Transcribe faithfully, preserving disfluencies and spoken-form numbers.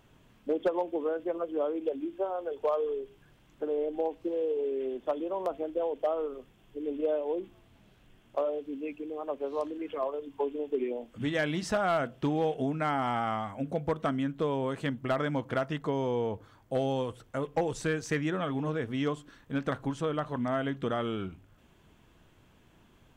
mucha concurrencia en la ciudad de Villa Elisa, en el cual creemos que salieron la gente a votar en el día de hoy para decidir quiénes van a ser los administradores del próximo periodo. Villa Elisa tuvo una un comportamiento ejemplar democrático o, o se, se dieron algunos desvíos en el transcurso de la jornada electoral.